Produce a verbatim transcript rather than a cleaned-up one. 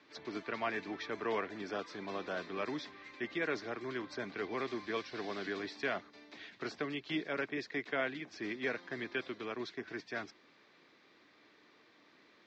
з пазатрымалі двух сяброў арганізацыі «Маладая Беларусь», якія разгарнулі ў цэнтры гораду бел-чырвона-белы сцяг. Прадстаўнікі еўрапейскай кааліцыі і аргкамітэту беларускай хрысціянскай